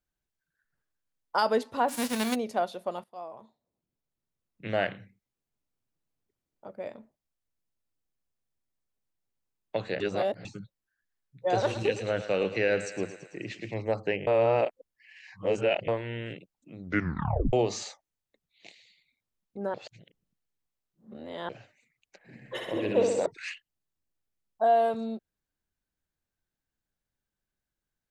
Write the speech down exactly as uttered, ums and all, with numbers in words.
Aber ich passe nicht in eine Minitasche von einer Frau. Nein. Okay. Okay, ihr sagt nicht. Das ist die erste neue Frage. Okay, alles gut. Ich, ich muss nachdenken. Äh, also, ähm, bin groß. Nein. Ja. Okay, du bist. ähm,